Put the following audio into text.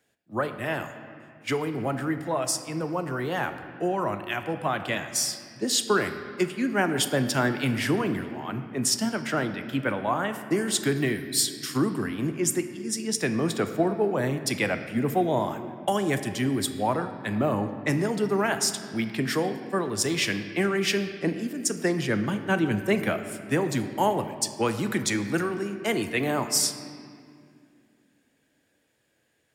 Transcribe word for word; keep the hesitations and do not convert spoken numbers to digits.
right now. Join Wondery Plus in the Wondery app or on Apple Podcasts. This spring, if you'd rather spend time enjoying your lawn instead of trying to keep it alive, there's good news. TruGreen is the easiest and most affordable way to get a beautiful lawn. All you have to do is water and mow, and they'll do the rest. Weed control, fertilization, aeration, and even some things you might not even think of. They'll do all of it, while you could do literally anything else.